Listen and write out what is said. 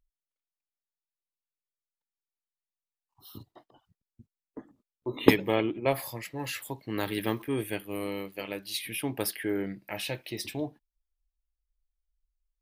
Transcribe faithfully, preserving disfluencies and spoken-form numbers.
Ok, bah là franchement, je crois qu'on arrive un peu vers, euh, vers la discussion parce que à chaque question,